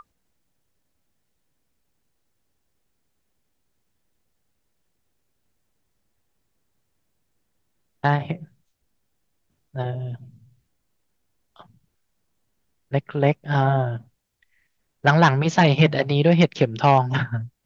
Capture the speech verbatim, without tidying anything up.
ใช่เออเล็กๆอ่าหลังๆมีใส่เห็ดอันนี้ด้วยเห็ดเข็มทอง